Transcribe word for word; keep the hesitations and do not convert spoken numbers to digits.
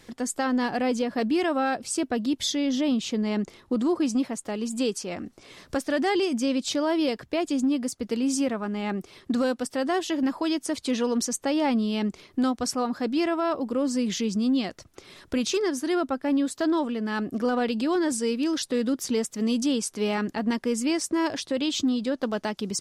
Татарстана Радия Хабирова все погибшие женщины. У двух из них остались дети. Пострадали девять человек, пять из них госпитализированные. Двое пострадавших находятся в тяжелом состоянии, но, по словам Хабирова, угрозы их жизни нет. Причина взрыва пока не установлена. Глава региона заявил, что идут следственные действия. Однако известно, что речь не идет об атаке беспилотников.